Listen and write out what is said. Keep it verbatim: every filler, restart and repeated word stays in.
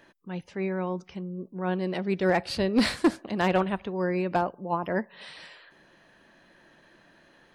My three-year-old can run in every direction, and I don't have to worry about water.